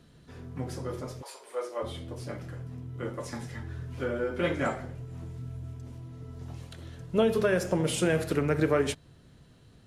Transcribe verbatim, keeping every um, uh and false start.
mógł sobie w ten sposób wezwać pacjentkę, pacjentkę, pielęgniarkę. No i tutaj jest pomieszczenie, w którym nagrywaliśmy